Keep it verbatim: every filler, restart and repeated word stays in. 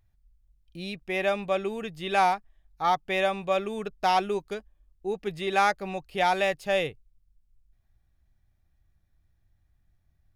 ई पेरम्बलुर जिला आ पेरम्बलुर तालुक, उप जिलाक मुख्यालय छै।